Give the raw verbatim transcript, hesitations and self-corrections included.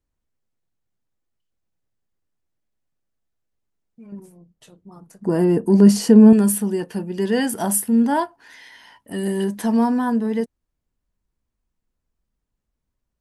Hmm, çok mantıklı. Evet, ulaşımı nasıl yapabiliriz? Aslında e, tamamen böyle